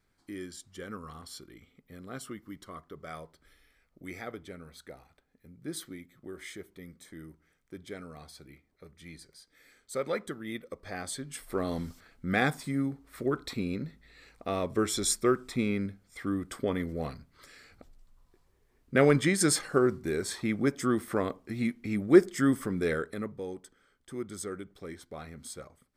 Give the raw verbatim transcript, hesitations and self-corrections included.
is generosity. And last week we talked about we have a generous God. And this week we're shifting to the generosity of Jesus. So I'd like to read a passage from Matthew fourteen, uh, verses thirteen through twenty-one. Now when Jesus heard this, he withdrew from he, he withdrew from there in a boat to a deserted place by himself.